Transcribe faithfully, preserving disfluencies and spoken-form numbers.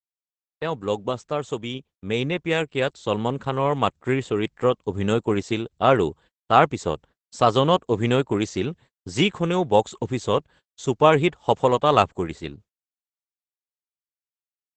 তেওঁ ব্লকবাষ্টাৰ ছবি মেইনে প্যাৰ কিয়াত ছলমান খানৰ মাতৃৰ চৰিত্ৰত অভিনয় কৰিছিল আৰু তাৰ পিছত সাজনত অভিনয় কৰিছিল, যিখনেও বক্স অফিচত ছুপাৰহিট সফলতা লাভ কৰিছিল।